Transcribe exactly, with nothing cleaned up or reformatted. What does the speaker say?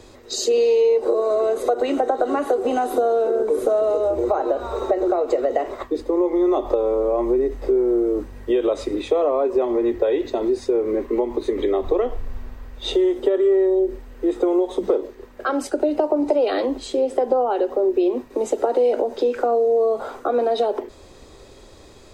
Și uh, sfătuim pe toată lumea să vină să, să vadă, pentru că au ce vedea. Este un loc minunat. Am venit uh, ieri la Sighișoara, azi am venit aici, am zis să ne plimbăm puțin prin natură și chiar e, este un loc superb. Am descoperit acum trei ani și este a doua oară când vin. Mi se pare ok că au amenajat.